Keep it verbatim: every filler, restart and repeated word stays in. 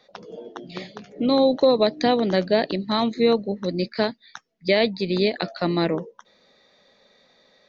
nubwo batabonaga impamvu yo guhunika byagiriye akamaro